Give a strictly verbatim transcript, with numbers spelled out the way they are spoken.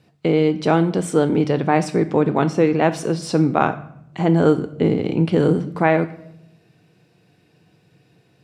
øh, John, der sidder med et advisory board i et hundrede og tredive Labs, og som var, han havde øh, en kæde cryo